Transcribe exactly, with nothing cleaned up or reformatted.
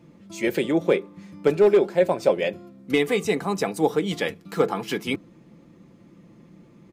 学费优惠，本周六开放校园，免费健康讲座和义诊，课堂试听。